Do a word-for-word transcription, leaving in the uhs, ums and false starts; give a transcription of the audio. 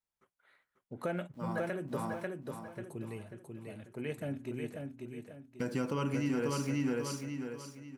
وكان كنا اه تالت دفعة اه في الكلية. يعني الكلية كانت جديدة. كانت يعتبر جديد ولا كانت يعتبر لسه؟ جديد ولا لسه؟